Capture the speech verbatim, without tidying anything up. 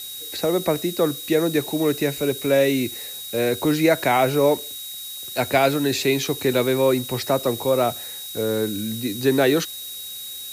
sarebbe partito il piano di accumulo T F Replay eh, così a caso, a caso nel senso che l'avevo impostato ancora eh, di gennaio